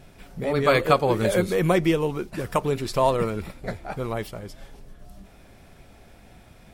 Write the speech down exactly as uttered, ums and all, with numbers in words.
Maybe Only by a, a couple of inches. It, it might be a little bit, a couple inches taller than, than life size.